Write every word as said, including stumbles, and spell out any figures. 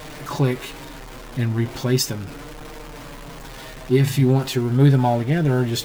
click and replace them. If you want to remove them all together, just